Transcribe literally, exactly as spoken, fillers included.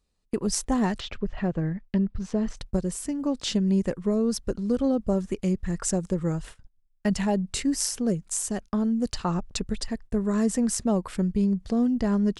It was thatched with heather and possessed but a single chimney that rose but little above the apex of the roof, and had two slits set on the top to protect the rising smoke from being blown down the